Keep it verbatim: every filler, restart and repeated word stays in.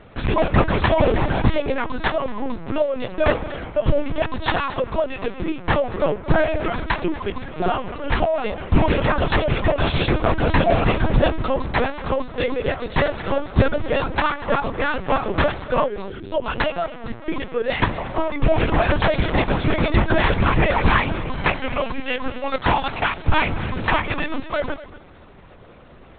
Smoking the soul, hanging out with someone who's blowing it low. The homie at the chopper, cause it the beat don't go bang. Stupid, love retarded. Homie got a chest coast, shit up the left coast, west coast, baby, at the chest coast. Never get knocked out, got about the west coast. So my nigga, defeated for that. Only want to let us take a nigga swinging his glass. My head right. You know, you neighbors wanna call a cop. Right, cracking in the flavor.